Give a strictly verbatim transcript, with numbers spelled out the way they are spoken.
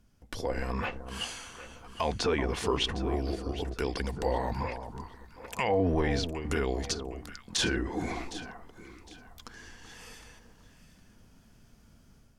Plan. I'll tell you the first rule of building a bomb. Always build two.